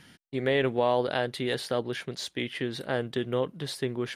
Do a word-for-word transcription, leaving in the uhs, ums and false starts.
He made wild anti-establishment speeches and did not distinguish